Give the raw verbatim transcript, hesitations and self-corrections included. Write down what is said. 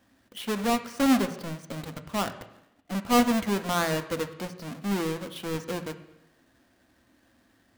She had walked some distance into the park, and pausing to admire a bit of distant view that she was able